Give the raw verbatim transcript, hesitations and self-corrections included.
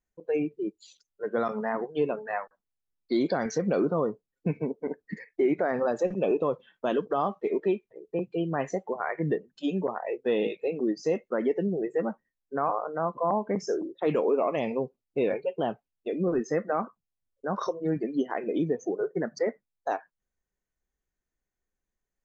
công ty thì là lần nào cũng như lần nào, chỉ toàn sếp nữ thôi. Chỉ toàn là sếp nữ thôi. Và lúc đó kiểu cái cái cái mindset của Hải, cái định kiến của Hải về cái người sếp và giới tính người sếp á, nó nó có cái sự thay đổi rõ ràng luôn. Thì bản chất là những người sếp đó nó không như những gì Hải nghĩ về phụ nữ khi làm sếp.